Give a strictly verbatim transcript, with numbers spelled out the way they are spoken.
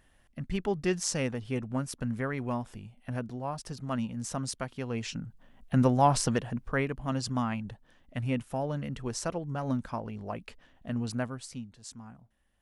And people did say that he had once been very wealthy, and had lost his money in some speculation, and the loss of it had preyed upon his mind, and he had fallen into a settled melancholy like, and was never seen to smile.